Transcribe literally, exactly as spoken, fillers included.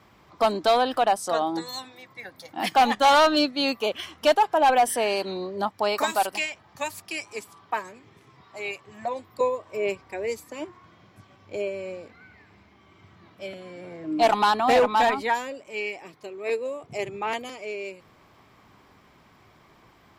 Con todo el corazón. Con todo mi piuque. Con todo mi piuque. ¿Qué otras palabras eh, nos puede compartir? Cosque es pan, eh, lonco es cabeza, eh, eh, hermano, hermano. Eh, hasta luego, hermana es... Eh,